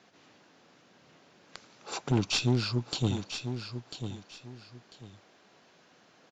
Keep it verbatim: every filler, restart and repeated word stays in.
включи жуки включи жуки включи жуки